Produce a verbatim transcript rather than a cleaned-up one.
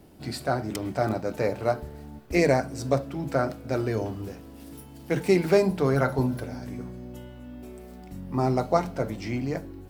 stadi lontana da terra, era sbattuta dalle onde, perché il vento era contrario. Ma alla quarta vigilia